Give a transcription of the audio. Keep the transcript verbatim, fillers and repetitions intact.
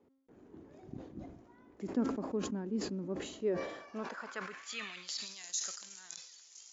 Ты так похож на Алису, ну вообще, ну ты хотя бы тему не сменяешь, как она.